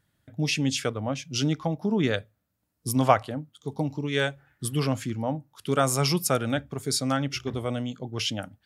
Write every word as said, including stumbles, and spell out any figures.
musi mieć świadomość, że nie konkuruje z Nowakiem, tylko konkuruje z dużą firmą, która zarzuca rynek profesjonalnie przygotowanymi ogłoszeniami.